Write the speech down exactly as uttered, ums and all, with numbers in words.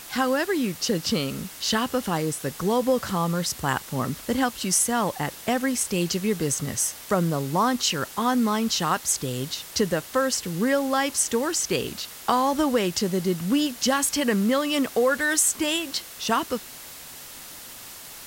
However you cha-ching, Shopify is the global commerce platform that helps you sell at every stage of your business. From the launch your online shop stage to the first real-life store stage, all the way to the did we just hit a million orders stage. Shopify